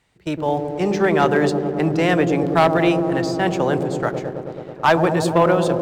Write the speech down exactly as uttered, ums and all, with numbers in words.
people, injuring others, and damaging property and essential infrastructure. Eyewitness photos of